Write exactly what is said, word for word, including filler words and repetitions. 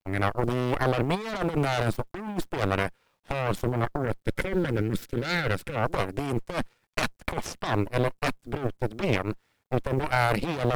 Och det är alarmerande när en så ung spelare har så många återkommande muskulära skador. Det är inte ett korsband eller ett brutet ben, utan det är hela